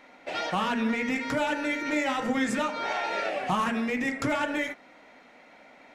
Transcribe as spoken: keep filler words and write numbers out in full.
And me the chronic, me have wisdom. And me the chronic.